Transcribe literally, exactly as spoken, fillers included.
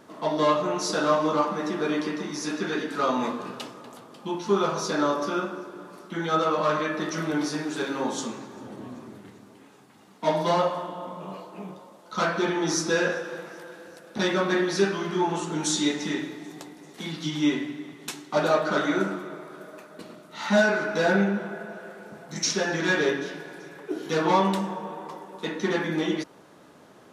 Allah'ın selamı, rahmeti, bereketi, izzeti ve ikramı, lütfu ve hasenatı dünyada ve ahirette cümlemizin üzerine olsun. Allah kalplerimizde Peygamberimize duyduğumuz ünsiyeti, ilgiyi, alakayı her dem güçlendirerek devam ettirebilmeyi